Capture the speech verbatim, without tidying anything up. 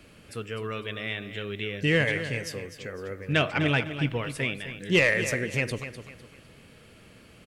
cancel Joe Rogan and Joey Diaz. You're not gonna cancel Joe Rogan. No, I mean like people are saying that. Yeah, it's like a cancel.